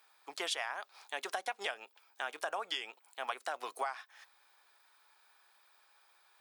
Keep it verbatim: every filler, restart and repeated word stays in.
cũng chia sẻ, chúng ta chấp nhận, chúng ta đối diện và chúng ta vượt qua.